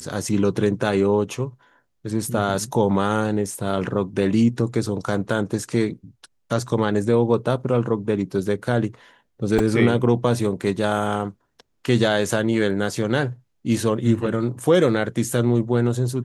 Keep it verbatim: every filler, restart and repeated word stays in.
Asilo treinta y ocho, pues está Ujú. Ascoman, está el Rock Delito, que son cantantes que Ascoman es de Bogotá, pero el Rock Delito es de Cali. Entonces es una Sí. agrupación que ya, que ya es a nivel nacional y son, y Ujú. fueron, fueron artistas muy buenos en su